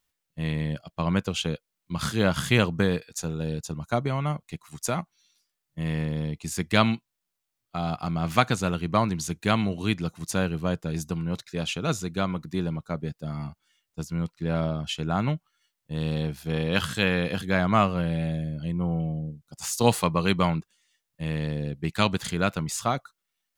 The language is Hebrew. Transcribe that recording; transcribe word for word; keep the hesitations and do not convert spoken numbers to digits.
הפרמטר שמכריע הכי הרבה אצל, אצל מכבי העונה, כקבוצה, כי זה גם, המאבק הזה על הריבאונדים, זה גם מוריד לקבוצה היריבה את ההזדמנויות קליעה שלה, זה גם מגדיל למכבי את ההזדמנויות קליעה שלנו, ואיך איך גיא אמר, היינו קטסטרופה בריבאונד, בעיקר בתחילת המשחק,